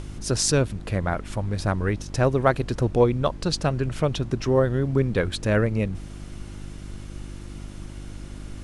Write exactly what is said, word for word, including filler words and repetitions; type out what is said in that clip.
as a servant came out from Miss Amory to tell the ragged little boy not to stand in front of the drawing-room window staring in.